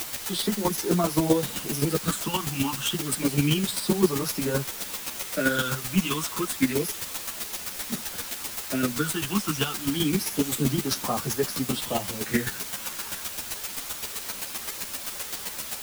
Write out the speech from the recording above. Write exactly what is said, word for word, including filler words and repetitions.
Wir schicken uns immer so, das ist unser Pastorenhumor, wir schicken uns mal so Memes zu, so lustige äh, Videos, Kurzvideos. Äh, wenn ihr nicht wusstet, ja, Memes, das ist eine Liebessprache, sechs Liebessprachen, okay.